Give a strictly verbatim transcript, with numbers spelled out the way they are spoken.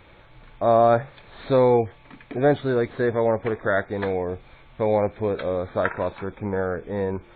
Uh, so, eventually, like, say if I want to put a Kraken or if I want to put a Cyclops or a Chimera in,